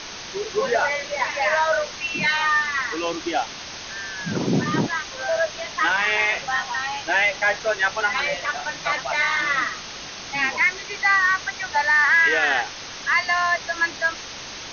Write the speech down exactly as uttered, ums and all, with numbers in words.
Rupiah. Sepuluh rupiah. Naik, naik kaconnya apa namanya? Campur kaca. Nah, kami juga apa juga lah. Iya. Halo teman-teman.